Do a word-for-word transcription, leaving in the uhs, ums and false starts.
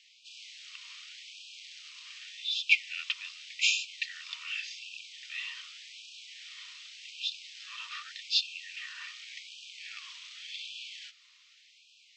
This turned out to be a little more scarier than I thought it would be. There's a lot of freaking someone in here.